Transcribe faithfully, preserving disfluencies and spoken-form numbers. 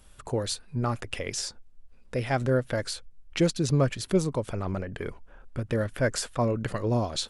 Of course, not the case. They have their effects just as much as physical phenomena do, but their effects follow different laws.